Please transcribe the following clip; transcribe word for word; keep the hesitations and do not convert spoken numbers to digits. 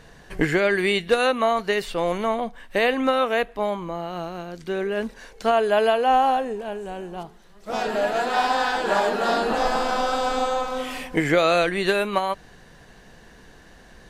Je lui demandais son nom, elle me répond Madeleine. Tra la la la la la la. Tra la la la la la la. Je lui demande